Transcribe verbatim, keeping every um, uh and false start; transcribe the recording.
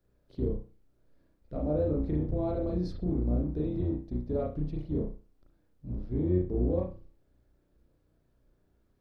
Aqui, ó. Tá amarelo, eu queria ir para uma área mais escura, mas não tem jeito. Tem que tirar a print aqui, ó. Vamos ver, boa.